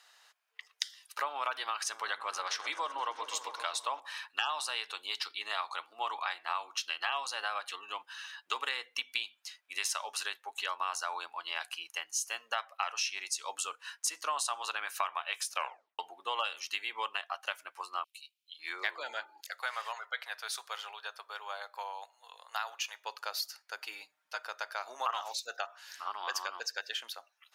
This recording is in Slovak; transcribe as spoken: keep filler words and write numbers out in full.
V prvom rade vám chcem poďakovať za vašu výbornú robotu s podcastom. Naozaj je to niečo iné okrem humoru aj náučné. Naozaj dávate ľuďom dobré tipy, kde sa obzrieť, pokiaľ má záujem o nejaký ten stand-up a rozšíriť si obzor. Citrón, samozrejme Farma Extra. Obuk dole, vždy výborné a trefné poznámky. Juh. Ďakujeme, ďakujeme veľmi pekne. To je super, že ľudia to berú aj ako náučný podcast. Taký, taká, taká humorná osveta. Áno, áno, áno. Pecka, pecka, teším sa.